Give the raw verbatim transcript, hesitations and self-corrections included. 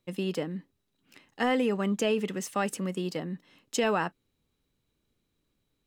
of Edom. Earlier, when David was fighting with Edom, Joab